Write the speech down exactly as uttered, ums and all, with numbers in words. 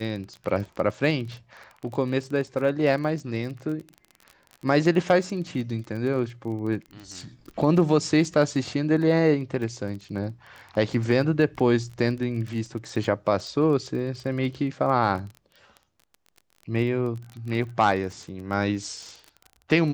pra, pra frente, o começo da história ele é mais lento, mas ele faz sentido, entendeu? Tipo, uhum. quando você está assistindo, ele é interessante, né? É que vendo depois, tendo em vista o que você já passou, você, você meio que fala, ah, meio, meio pai, assim, mas tem um